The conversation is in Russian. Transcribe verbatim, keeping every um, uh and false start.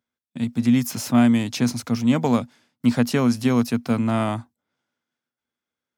и поделиться с вами, честно скажу, не было. Не хотелось сделать это на